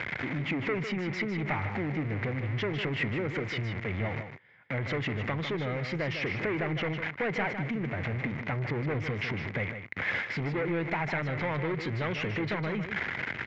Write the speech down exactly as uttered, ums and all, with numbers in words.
依据废弃物清理法固定的跟民众收取垃圾清理费用。而收取的方式呢，是在水费当中外加一定的百分比，当做垃圾处理费。只不过因为大家呢通常都是整张水费账单一